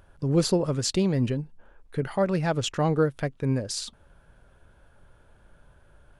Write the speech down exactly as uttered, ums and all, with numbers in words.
The whistle of a steam engine could hardly have a stronger effect than this.